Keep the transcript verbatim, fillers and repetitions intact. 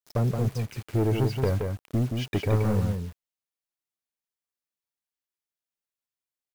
Enzyklopädisches Werk, die Stickereien.